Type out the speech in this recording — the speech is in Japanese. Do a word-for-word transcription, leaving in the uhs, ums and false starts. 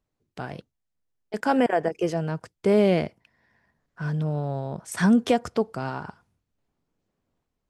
ぱい。で、カメラだけじゃなくて、あの、三脚とか、